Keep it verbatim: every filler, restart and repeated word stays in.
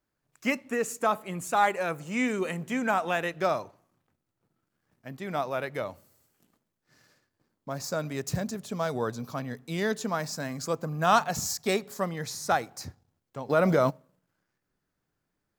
Get this stuff inside of you and do not let it go. And do not let it go. My son, be attentive to my words, incline your ear to my sayings. Let them not escape from your sight. Don't let them go.